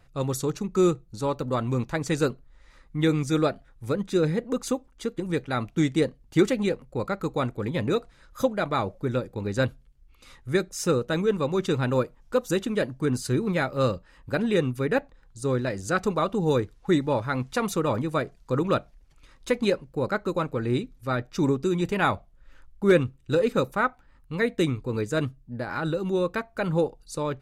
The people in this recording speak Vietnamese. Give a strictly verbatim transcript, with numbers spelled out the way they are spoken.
ở một số chung cư do tập đoàn Mường Thanh xây dựng. Nhưng dư luận vẫn chưa hết bức xúc trước những việc làm tùy tiện, thiếu trách nhiệm của các cơ quan quản lý nhà nước, không đảm bảo quyền lợi của người dân. Việc Sở Tài nguyên và Môi trường Hà Nội cấp giấy chứng nhận quyền sở hữu nhà ở gắn liền với đất rồi lại ra thông báo thu hồi, hủy bỏ hàng trăm sổ đỏ như vậy có đúng luật? Trách nhiệm của các cơ quan quản lý và chủ đầu tư như thế nào? Quyền, lợi ích hợp pháp, ngay tình của người dân đã lỡ mua các căn hộ do